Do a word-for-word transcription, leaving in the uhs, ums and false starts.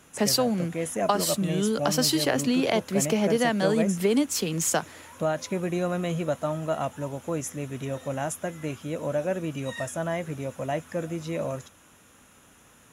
personen og snyde. Og så synes jeg også lige, at vi skal have det der med i vennetjenester. तो आज के video में मैं ही बताऊंगा आप लोगों को, इसलिए वीडियो को लास्ट तक देखिए और अगर वीडियो पसंद आए वीडियो को लाइक कर दीजिए और